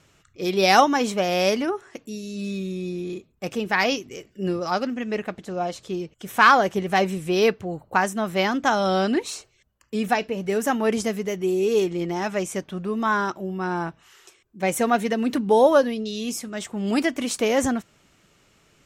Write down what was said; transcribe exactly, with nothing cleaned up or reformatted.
Ele é o mais velho e é quem vai, no, logo no primeiro capítulo, acho que, que fala que ele vai viver por quase noventa anos e vai perder os amores da vida dele, né? Vai ser tudo uma, uma... Vai ser uma vida muito boa no início, mas com muita tristeza no